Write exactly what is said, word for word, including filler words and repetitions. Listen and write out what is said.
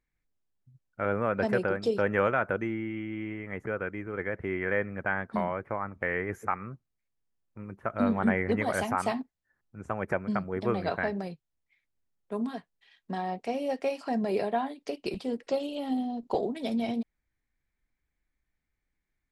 Ờ đúng rồi, đợt Ba trước mẹ tớ, của tớ chị. nhớ là tớ đi, ngày xưa tớ đi du lịch ấy, thì lên người ta Ừ. có cho ăn cái sắn. Ừ, cho, ờ, Ừ, ngoài ừ, này hình đúng như rồi, gọi là sắn sắn. sắn. Ừ, xong rồi chấm với Ừ, cả muối trong vừng này thì gọi phải. khoai mì. Đúng rồi. Mà cái cái khoai mì ở đó cái kiểu như cái ờ, củ nó nhỏ nhỏ